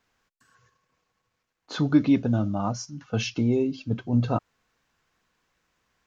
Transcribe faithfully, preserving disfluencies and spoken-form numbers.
Zugegebenermaßen verstehe ich mitunter